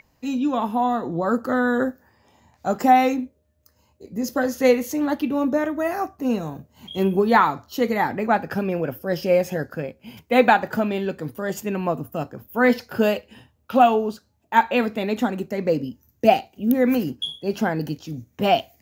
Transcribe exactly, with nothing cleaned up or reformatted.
You a hard worker, okay? This person said it seemed like you're doing better without them. And well, y'all, check it out. They about to come in with a fresh-ass haircut. They about to come in looking fresh than a motherfucker. Fresh cut, clothes, everything. They trying to get their baby back. You hear me? They trying to get you back.